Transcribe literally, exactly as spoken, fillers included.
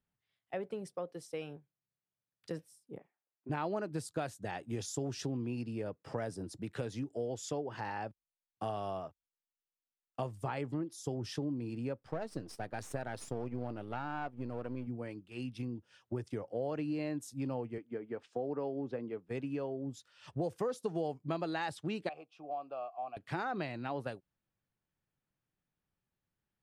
Everything is spelled the same. Just, yeah. Now, I want to discuss that, your social media presence, because you also have uh, a vibrant social media presence. Like I said, I saw you on a live, you know what I mean? You were engaging with your audience, you know, your your, your photos and your videos. Well, first of all, remember last week I hit you on the on a comment and I was like,